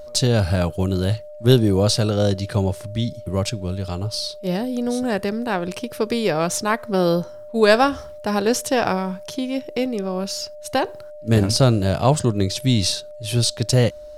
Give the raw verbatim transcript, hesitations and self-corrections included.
til at have rundet af, ved vi jo også allerede, at de kommer forbi Erotic World i Randers. Ja, I er nogle Så. af dem, der vil kigge forbi og snakke med whoever, der har lyst til at kigge ind i vores stand. Men ja. sådan uh, afslutningsvis, hvis vi skal tage